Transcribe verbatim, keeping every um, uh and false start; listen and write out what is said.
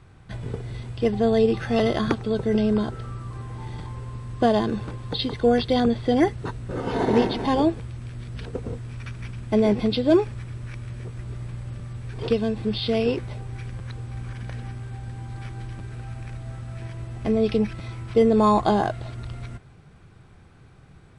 give the lady credit. I'll have to look her name up. But um, she scores down the center of each petal and then pinches them to give them some shape. And then you can bend them all up.